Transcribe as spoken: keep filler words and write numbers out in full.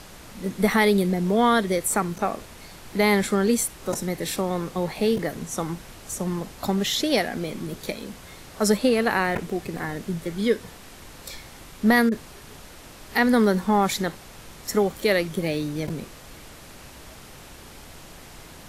det här är ingen memoar, det är ett samtal. Det är en journalist då som heter Sean O'Hagan som, som konverserar med Nick Cave. Alltså hela är, boken är en intervju. Men även om den har sina tråkigare grejer med